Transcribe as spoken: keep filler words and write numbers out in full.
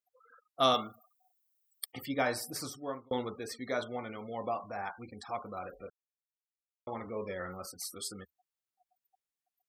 Um, if you guys, this is where I'm going with this. If you guys want to know more about that, we can talk about it, but I don't want to go there unless it's there's some